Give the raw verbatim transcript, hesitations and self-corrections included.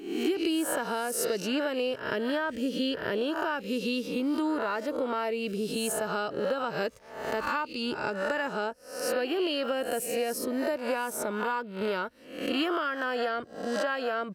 यद्यपि सः स्वजीवने अन्याभिः अनेकाभिः हिन्दूराजकुमारीभिः सह उदवहत् तथापि अक्बरः स्वयमेव तस्य सुन्दर्या सम्राज्ञा क्रियमाणायां पूजायां